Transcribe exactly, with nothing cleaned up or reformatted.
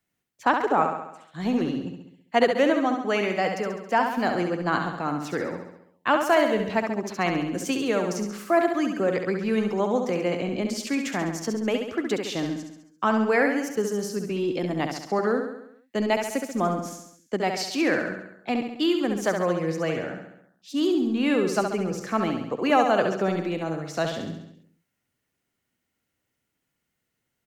Talk about timing. Had it been a month later, that deal definitely would not have gone through. Outside of impeccable timing, the C E O was incredibly good at reviewing global data and industry trends to make predictions on where his business would be in the next quarter, the next six months, the next year, and even several years later. He knew something was coming, but we all thought it was going to be another recession.